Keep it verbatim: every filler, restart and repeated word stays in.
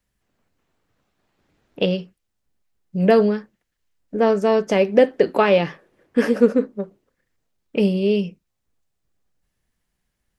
Ê, hướng đông á? Do do trái đất tự quay à? Ê,